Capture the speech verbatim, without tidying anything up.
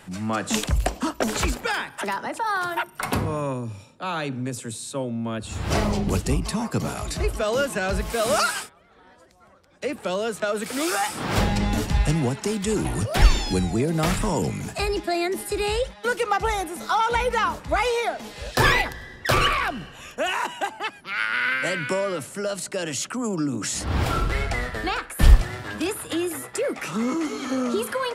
much. She's back! Forgot my phone. Oh, I miss her so much. What they talk about. Hey, fellas, how's it going? Hey, fellas, how's it going? And what they do when we're not home. Any plans today? Look at my plans. It's all laid out right here. Bam! Bam! That ball of fluff's got a screw loose. Max, this is Duke. He's going